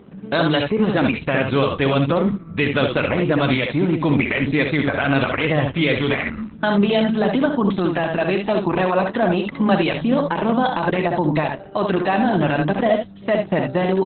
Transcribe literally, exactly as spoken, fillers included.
Amb les teves amistats o el teu entorn, des del Servei de Mediació i Convivència Ciutadana d'Abrera t'hi ajudem. Envia'ns la teva consulta a través del correu electrònic mediació arroba abrera punt cat o trucant al noranta-tres set set zero